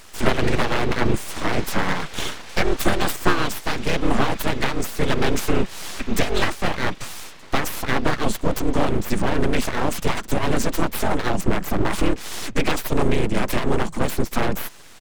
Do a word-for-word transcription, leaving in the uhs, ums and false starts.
Meine Liedereien am Freitag. Im Tennis Fast, da geben heute ganz viele Menschen den Lasse ab. Das aber aus gutem Grund. Sie wollen nämlich auf die aktuelle Situation aufmerksam machen. Die Gastronomie, die hat ja immer noch größtenteils